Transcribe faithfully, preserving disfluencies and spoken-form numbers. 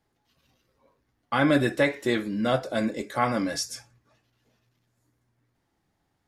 I'm a detective, not an economist.